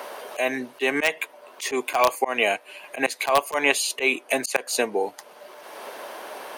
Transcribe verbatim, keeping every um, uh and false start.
endemic to California, and is California's state insect symbol.